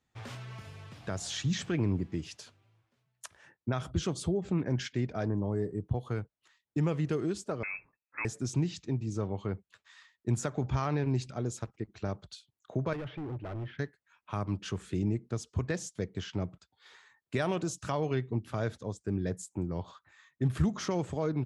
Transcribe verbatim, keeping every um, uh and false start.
Das Skispringen-Gedicht. Nach Bischofshofen entsteht eine neue Epoche. Immer wieder Österreich heißt es nicht in dieser Woche. In Zakopane nicht alles hat geklappt. Kobayashi und Lanišek haben Tschofenik das Podest weggeschnappt. Gernot ist traurig und pfeift aus dem letzten Loch. Im Flugshow Freuden